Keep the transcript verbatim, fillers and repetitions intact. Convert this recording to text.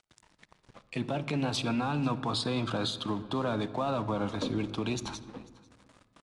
El parque nacional no posee infraestructura adecuada para recibir turistas.